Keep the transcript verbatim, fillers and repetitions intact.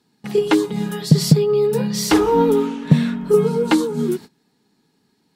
The universe is singing a song. Ooh.